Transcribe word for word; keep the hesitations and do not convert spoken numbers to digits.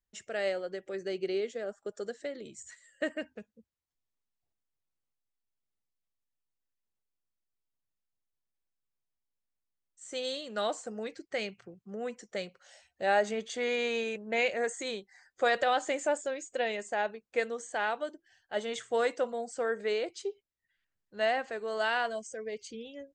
para ela depois da igreja, ela ficou toda feliz. Sim, nossa, muito tempo, muito tempo. A gente, ne- assim, foi até uma sensação estranha, sabe? Porque no sábado a gente foi, tomou um sorvete, né? Pegou lá, nosso sorvetinho.